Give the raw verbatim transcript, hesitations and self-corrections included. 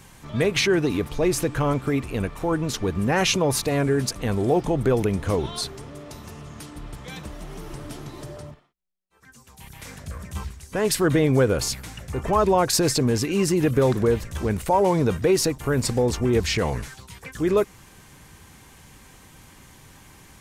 Make sure that you place the concrete in accordance with national standards and local building codes. Thanks for being with us. The Quad-Lock system is easy to build with when following the basic principles we have shown. We look